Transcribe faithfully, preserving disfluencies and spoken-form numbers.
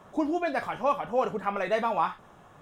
คุณพูดเป็นแต่ขอโทษขอโทษคุณทำอะไรได้บ้างวะ